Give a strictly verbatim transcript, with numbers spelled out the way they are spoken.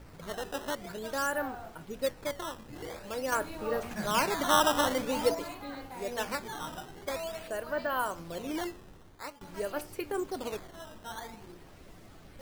भवतः भण्डारम् अधिगच्छता मया तिरस्कारभावः अनुभूयते यतः तत् सर्वदा मलिनम् अव्यवस्थितं च भवति।